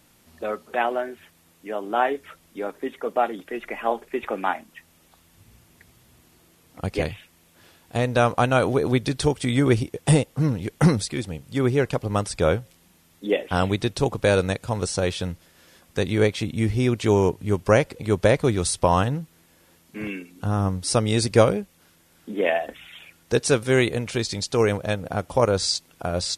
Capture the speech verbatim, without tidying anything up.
the balance, your life, your physical body, physical health, physical mind. Okay. Yes. And um, I know we, we did talk to you. You were here, you, excuse me. You were here a couple of months ago. Yes. Um, we did talk about in that conversation that you actually you healed your your back, your back or your spine mm. um, some years ago. Yes. That's a very interesting story and, and uh, quite a, a